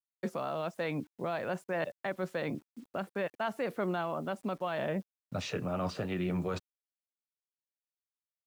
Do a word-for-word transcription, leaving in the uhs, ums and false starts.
profile, I think, right, that's it, everything. That's it. That's it from now on. That's my bio. That's shit, man. I'll send you the invoice.